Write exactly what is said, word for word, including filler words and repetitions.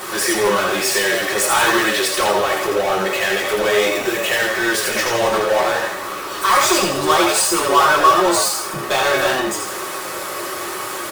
Is he one of my least favorites because I really just don't like the water mechanic, the way the characters control underwater. I actually liked the water levels better than